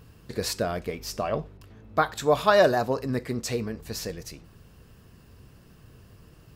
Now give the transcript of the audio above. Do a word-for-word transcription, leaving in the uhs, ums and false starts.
like a Stargate style, back to a higher level in the containment facility.